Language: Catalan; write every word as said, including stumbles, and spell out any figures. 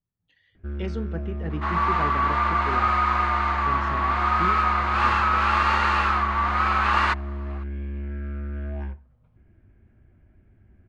És un petit edifici del barroc popular, sense pis